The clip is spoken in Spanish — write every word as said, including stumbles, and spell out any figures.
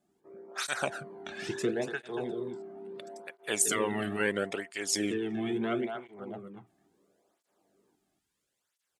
Excelente, estuvo muy, Estuvo eh, muy bueno, Enrique, sí. eh, muy dinámico, bueno, bueno.